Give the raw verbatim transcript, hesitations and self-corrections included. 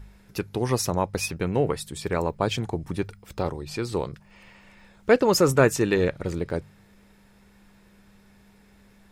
Это тоже сама по себе новость. У сериала «Паченко» будет второй сезон. Поэтому создатели развлекательного